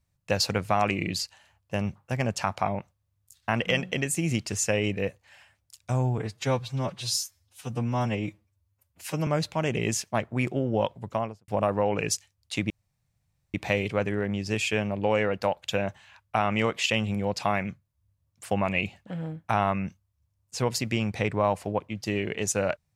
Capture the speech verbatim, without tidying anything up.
their sort of values, then they're going to tap out. And, and, and it's easy to say that, oh, a job's not just for the money. For the most part, it is. Like, we all work, regardless of what our role is, to be paid, whether you're a musician, a lawyer, a doctor. Um, you're exchanging your time for money. Mm-hmm. Um, so obviously being paid well for what you do is a